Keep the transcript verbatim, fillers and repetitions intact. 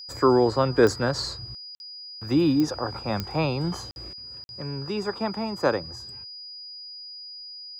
for rules on business. These are campaigns, and these are campaign settings.